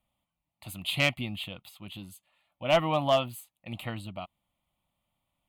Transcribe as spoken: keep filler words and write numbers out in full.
to some championships, which is what everyone loves and cares about.